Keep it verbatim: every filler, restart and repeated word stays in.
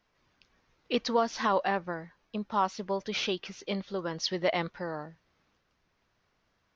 It was, however, impossible to shake his influence with the emperor.